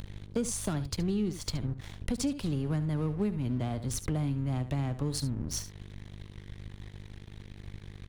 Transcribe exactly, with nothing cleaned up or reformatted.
This sight amused him, particularly when there were women there displaying their bare bosoms.